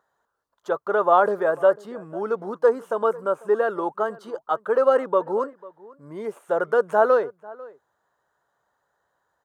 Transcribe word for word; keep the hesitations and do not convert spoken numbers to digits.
चक्रवाढ व्याजाची मूलभूतही समज नसलेल्या लोकांची आकडेवारी बघून मी सर्दच झालोय.